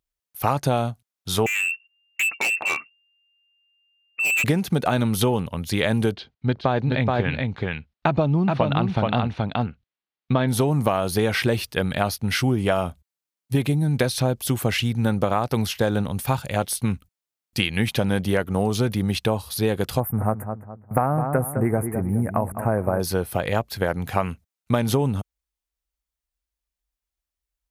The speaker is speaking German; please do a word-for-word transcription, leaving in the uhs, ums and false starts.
Vater, Sohn beginnt mit einem Sohn und sie endet mit beiden, mit Enkeln. beiden Enkeln. Aber nun Aber von, nun Anfang, von Anfang an. Mein Sohn war sehr schlecht im ersten Schuljahr. Wir gingen deshalb zu verschiedenen Beratungsstellen und Fachärzten. Die nüchterne Diagnose, die mich doch sehr getroffen hat, war, dass Legasthenie auch teilweise vererbt werden kann. Mein Sohn